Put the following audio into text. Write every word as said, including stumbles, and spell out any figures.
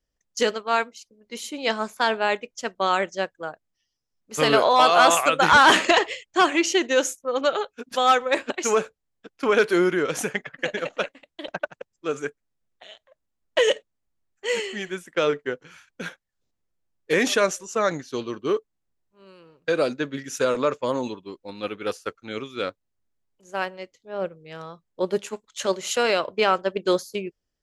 Canı varmış gibi düşün ya, hasar verdikçe bağıracaklar. Mesela Tabii. o an Aa aslında diye aa, tahriş ediyorsun onu. Bağırmaya başlıyor. tuvalet, tuvalet öğürüyor. Sen kakanı yapar. Klozet. Midesi kalkıyor. En şanslısı hangisi olurdu? Hmm, Herhalde bilgisayarlar falan olurdu. Onları biraz sakınıyoruz ya. zannetmiyorum ya. O da çok çalışıyor ya. Bir anda bir dosya